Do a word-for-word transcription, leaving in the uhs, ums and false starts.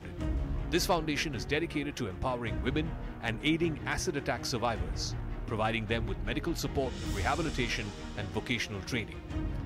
This foundation is dedicated to empowering women and aiding acid attack survivors, providing them with medical support, rehabilitation, and vocational training.